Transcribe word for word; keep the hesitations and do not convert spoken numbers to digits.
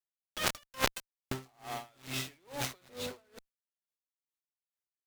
А Киселев — это